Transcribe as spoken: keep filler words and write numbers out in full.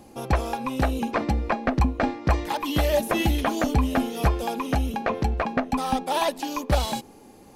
kábíyèsí ìlú mi ọ̀tọ̀ ni bàbá júbà.